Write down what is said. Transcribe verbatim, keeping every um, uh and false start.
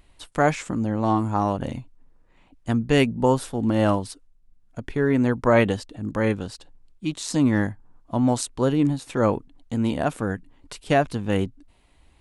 fresh from their long holiday, and big, boastful males appearing their brightest and bravest, each singer almost splitting his throat in the effort to captivate